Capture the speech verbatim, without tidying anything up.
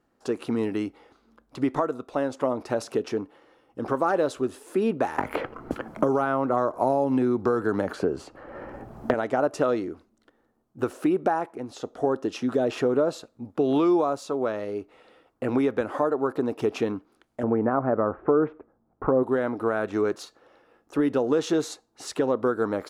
community to be part of the Plant Strong Test Kitchen and provide us with feedback around our all-new burger mixes. And I got to tell you, the feedback and support that you guys showed us blew us away, and we have been hard at work in the kitchen, and we now have our first program graduates, three delicious skillet burger mixes.